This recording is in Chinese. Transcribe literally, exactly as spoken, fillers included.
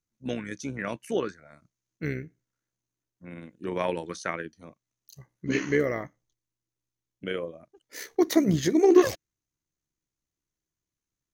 猛烈惊醒，然后坐了起来。嗯嗯，又把我老婆吓了一跳。没没有了，没有了。我操，你这个梦都